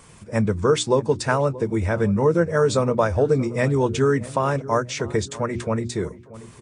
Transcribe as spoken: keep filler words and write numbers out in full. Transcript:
and diverse local talent that we have in Northern Arizona by holding the annual Juried Fine Art Showcase twenty twenty-two.